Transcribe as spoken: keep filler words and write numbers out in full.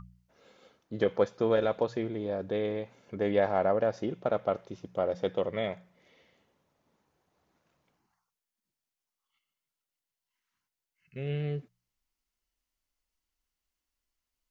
Yo pues tuve la posibilidad de, de viajar a Brasil para participar a ese torneo. Mm,